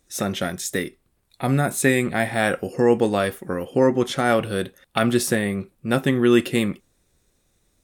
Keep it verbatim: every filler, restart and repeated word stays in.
Sunshine State. I'm not saying I had a horrible life or a horrible childhood. I'm just saying nothing really came